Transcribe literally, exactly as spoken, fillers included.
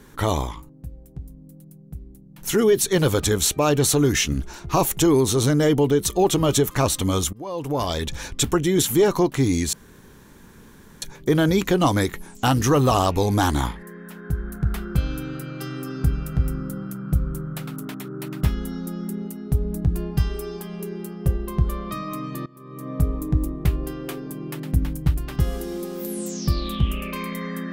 car. Through its innovative Spider solution, Huff Tools has enabled its automotive customers worldwide to produce vehicle keys in an economic and reliable manner.